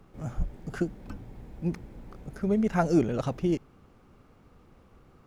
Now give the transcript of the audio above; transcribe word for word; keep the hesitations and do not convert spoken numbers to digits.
คือคือไม่มีทางอื่นเลยเหรอครับพี่